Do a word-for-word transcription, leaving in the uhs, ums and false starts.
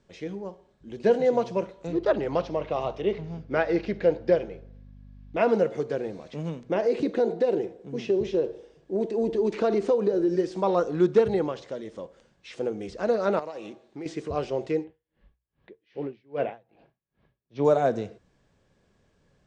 ماشي هو لو ديرني ماتش برك لو ديرني ماتش ماركا هاتريك مع ايكيب كانت ديرني مع من ربحوا ديرني ماتش مع ايكيب كانت ديرني واش واش وتكاليفاو اللي اسم الله لو ديرني ماتش تكاليفاو شفنا ميسي. انا انا رايي ميسي في الارجنتين شغل جوار عادي جوار عادي